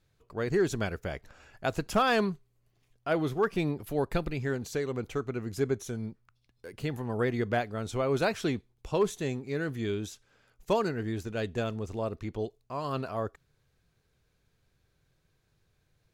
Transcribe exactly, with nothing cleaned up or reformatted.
Right here, as a matter of fact. At the time, I was working for a company here in Salem, Interpretive Exhibits, and came from a radio background. So I was actually posting interviews, phone interviews that I'd done with a lot of people on our